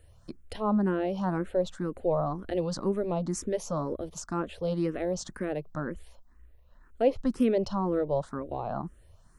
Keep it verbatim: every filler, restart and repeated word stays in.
Tom and I had our first real quarrel, and it was over my dismissal of the Scotch lady of aristocratic birth. Life became intolerable for a while.